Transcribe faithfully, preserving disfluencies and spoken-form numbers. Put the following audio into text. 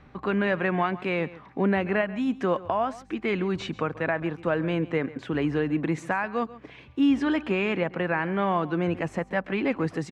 Con noi avremo anche un gradito ospite, lui ci porterà virtualmente sulle isole di Brissago, isole che riapriranno domenica sette aprile, questo